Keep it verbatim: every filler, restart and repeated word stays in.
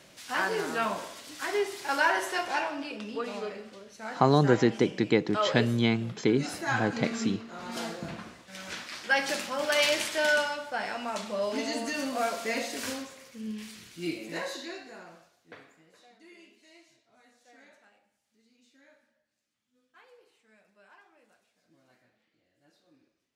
I, I just know. don't. I just, a lot of stuff I don't get meat on. So How long does it take to get to oh, Chenyang Place by taxi? Like Chipotle and stuff, like on my bowl. You just do or vegetables? Mm. Yeah. That's good though. Do you eat fish or shrimp? Did you eat shrimp? I eat shrimp, but I don't really like shrimp. More like a, yeah, that's what